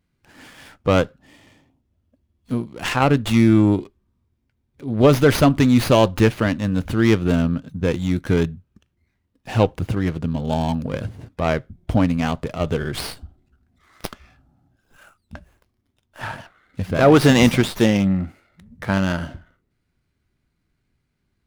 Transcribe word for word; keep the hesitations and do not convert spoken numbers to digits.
But how did you, was there something you saw different in the three of them that you could help the three of them along with by pointing out the others? If that, that was an interesting kind of